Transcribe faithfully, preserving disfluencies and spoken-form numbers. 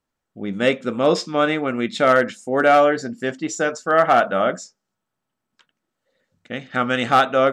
We make the most money when we charge four dollars and fifty cents for our hot dogs. Okay, how many hot dogs